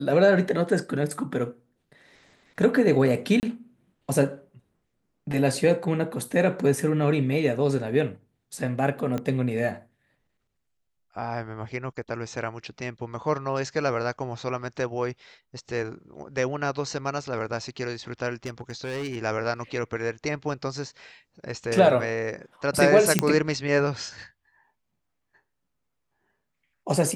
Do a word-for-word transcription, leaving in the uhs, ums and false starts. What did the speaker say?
La verdad, ahorita no te desconozco, pero creo que de Guayaquil, o sea, de la ciudad con una costera puede ser una hora y media, dos en avión. O sea, en barco no tengo ni idea. Ay, me imagino que tal vez será mucho tiempo. Mejor no, es que la verdad como solamente voy este u- de una a dos semanas, la verdad sí quiero disfrutar el tiempo que estoy ahí y la verdad no quiero perder tiempo, entonces este Claro. me O sea, trataré de igual si sacudir te, mis miedos. o sea, si